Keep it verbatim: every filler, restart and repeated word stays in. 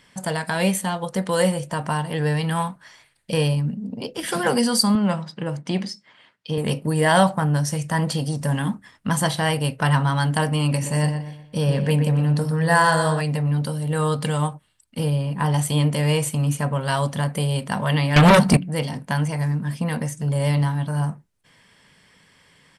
hasta la cabeza, vos te podés destapar, el bebé no. Eh, y yo creo que esos son los, los tips eh, de cuidados cuando se es tan chiquito, ¿no? Más allá de que para amamantar tiene que ser eh, veinte minutos de un lado, veinte minutos del otro, eh, a la siguiente vez se inicia por la otra teta, bueno, y algunos tips de lactancia que me imagino que se le deben haber dado.